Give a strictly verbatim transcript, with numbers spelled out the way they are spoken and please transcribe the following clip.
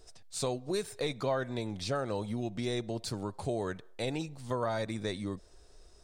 So with a gardening journal, you will be able to record any variety that you're